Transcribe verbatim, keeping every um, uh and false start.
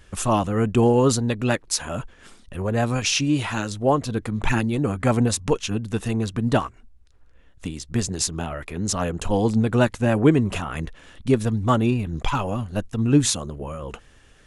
Her father adores and neglects her, and whenever she has wanted a companion or a governess butchered, the thing has been done. These business Americans, I am told, neglect their womenkind, give them money and power, let them loose on the world.